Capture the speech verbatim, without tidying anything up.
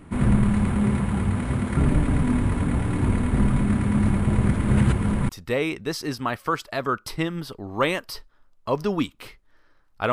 Today, this is my first ever Tim's Rant of the Week.